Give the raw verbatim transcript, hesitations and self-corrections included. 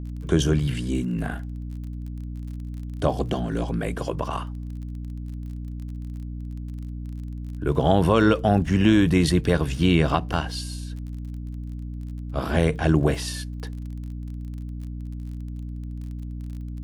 deux oliviers nains, tordant leurs maigres bras. Le grand vol anguleux des éperviers rapaces, raie à l'ouest,